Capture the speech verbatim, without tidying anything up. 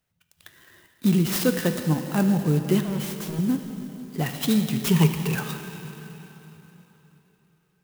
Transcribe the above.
Il est secrètement amoureux d'Ernestine, la fille du directeur.